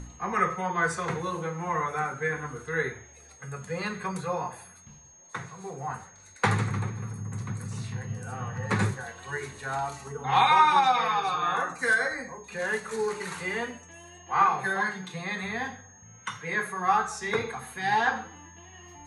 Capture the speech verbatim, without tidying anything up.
I'm gonna pour myself a little bit more on that band number three. And the band comes off. Number one. Let's check it out. Yeah, you got a great job. We don't ah, okay. Okay, cool looking can. Wow, okay. Funky can here. Beer for Art's sake, a fab.